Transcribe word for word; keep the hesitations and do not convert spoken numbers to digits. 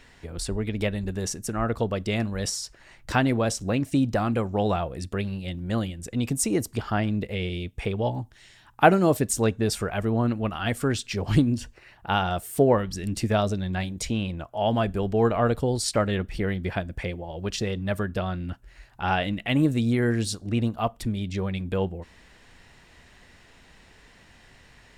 So we're going to get into this. It's an article by Dan Riss. Kanye West's lengthy Donda rollout is bringing in millions. And you can see it's behind a paywall. I don't know if it's like this for everyone. When I first joined uh, Forbes in two thousand nineteen, all my Billboard articles started appearing behind the paywall, which they had never done uh, in any of the years leading up to me joining Billboard.